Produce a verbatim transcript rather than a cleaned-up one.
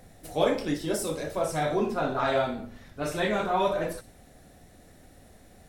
Freundliches und etwas herunterleiern, das länger dauert als